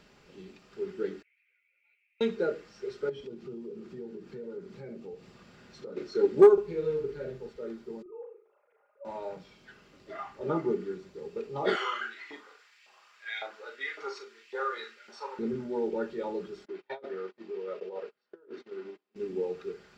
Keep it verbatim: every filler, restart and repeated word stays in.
to a great. I think that's especially true in the field of paleobotanical studies. So were paleobotanical studies going on uh, a number of years ago, but not. And I'd be interested in the area and some of the New World archaeologists we have here, people who have a lot of experience in the New World, to